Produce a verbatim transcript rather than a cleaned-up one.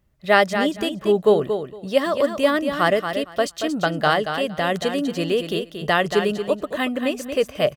राजनीतिक भूगोल यह उद्यान भारत के पश्चिम बंगाल के दार्जिलिंग जिले के दार्जिलिंग उपखंड में स्थित है।